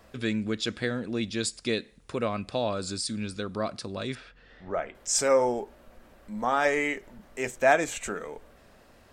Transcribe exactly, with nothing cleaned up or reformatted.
living, which apparently just get put on pause as soon as they're brought to life. Right. So my if that is true,